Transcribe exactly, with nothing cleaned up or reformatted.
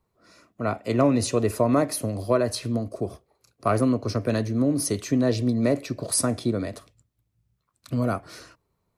Voilà. Et là, on est sur des formats qui sont relativement courts. Par exemple, donc, au championnat du monde, c'est tu nages mille mètres, tu cours cinq kilomètres. Voilà.